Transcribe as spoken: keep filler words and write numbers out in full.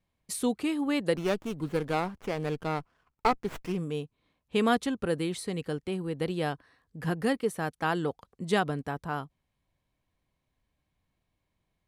سوکھے ہوئے دریا کی گزرگاہ چینل کا اپ سٹریم میں ہماچل پردیش سے نکلتے ہوئے دریا گھگھر کے ساتھ تعلق جا بنتا تھا ۔